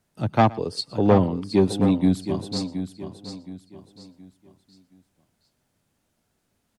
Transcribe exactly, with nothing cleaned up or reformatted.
Accomplice alone gives me goosebumps.